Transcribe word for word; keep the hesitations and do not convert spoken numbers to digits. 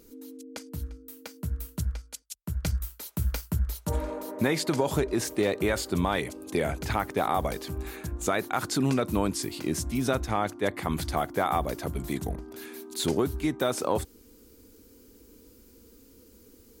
Nächste Woche ist der erste Mai, der Tag der Arbeit. Seit achtzehnhundertneunzig ist dieser Tag der Kampftag der Arbeiterbewegung. Zurück geht das auf